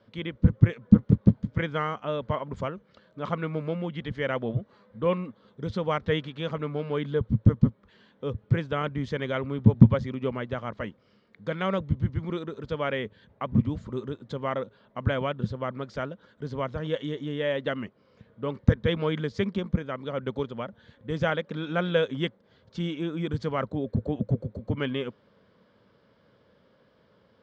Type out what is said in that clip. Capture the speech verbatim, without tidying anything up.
kii di président Pape Abdou Fall nga xam ne moom moom moo jiite FERA boobu doon recevoir tey ki nga xam ne moom mooy le président du Sénégal muy Bassirou Diomaye Diakhar Faye gannaaw nag bi mu recevoir Abdou Diouf recevoir Abdoulaye Wade recevoir Macky Sall recevoir sax Yaya Jammeh donc tey mooy le cinquième président bi nga xam ne da ko recevoir déjà rek lan la yëg ci recevoir ku ku ku ku mel ni